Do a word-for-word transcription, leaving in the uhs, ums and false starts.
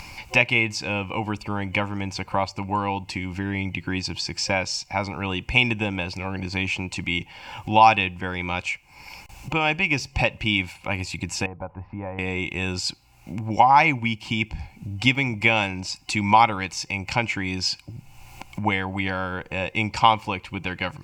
decades of overthrowing governments across the world to varying degrees of success hasn't really painted them as an organization to be lauded very much. But my biggest pet peeve, I guess you could say, about the C I A is why we keep giving guns to moderates in countries where we are uh, in conflict with their government.